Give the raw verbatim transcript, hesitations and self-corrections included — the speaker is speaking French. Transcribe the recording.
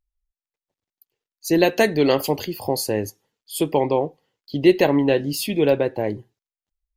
C'est l'attaque de l'infanterie française, cependant, qui détermina l'issue de la bataille.